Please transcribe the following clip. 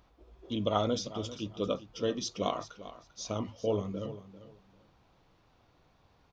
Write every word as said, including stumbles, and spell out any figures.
Il brano è stato scritto da Travis Clark, Sam Hollander.